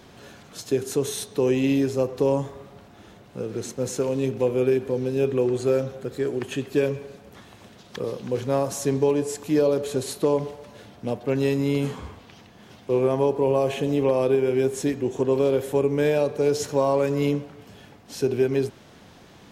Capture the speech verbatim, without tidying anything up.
Z těch, co stojí za to, kde jsme se o nich bavili poměrně dlouze, tak je určitě možná symbolický, ale přesto naplnění programového prohlášení vlády ve věci důchodové reformy, a to je schválení se dvěmi